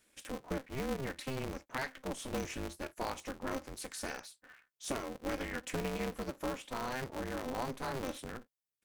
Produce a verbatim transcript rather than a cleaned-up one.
is to equip you and your team with practical solutions that foster growth and success. So, whether you're tuning in for the first time or you're a long-time listener,